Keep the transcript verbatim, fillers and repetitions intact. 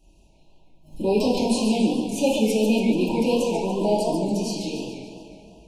로이터 통신은 새 규제는 유니코드의 자본과 전문 지식이